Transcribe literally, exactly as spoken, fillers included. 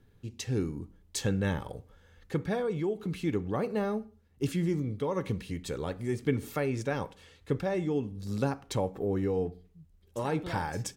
two to now. Compare your computer right now, if you've even got a computer, like it's been phased out. Compare your laptop or your tablet. iPad